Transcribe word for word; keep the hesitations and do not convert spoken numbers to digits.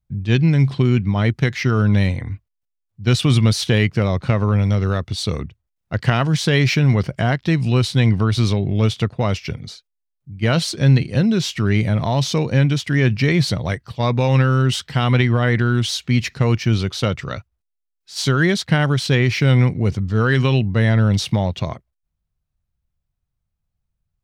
didn't include my picture or name. This was a mistake that I'll cover in another episode. A conversation with active listening versus a list of questions. Guests in the industry and also industry adjacent, like club owners, comedy writers, speech coaches, et cetera. Serious conversation with very little banter and small talk.